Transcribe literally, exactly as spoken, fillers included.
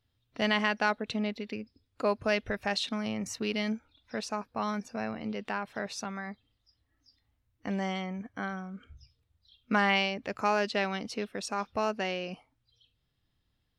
Then I had the opportunity to go play professionally in Sweden for softball, and so I went and did that for a summer. And then um, my the college I went to for softball, they